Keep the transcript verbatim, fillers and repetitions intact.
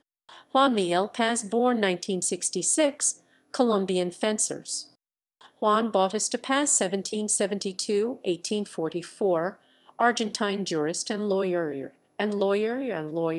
Juan Miguel Paz, born nineteen sixty-six, Colombian fencers. Juan Bautista Paz, seventeen seventy-two to eighteen forty-four, Argentine jurist and lawyer and lawyer and lawyer.